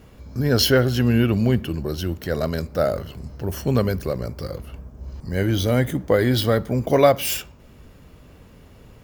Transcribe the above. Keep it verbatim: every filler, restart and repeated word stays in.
Minhas férias diminuíram muito no Brasil, o que é lamentável, profundamente lamentável. Minha visão é que o país vai para um colapso.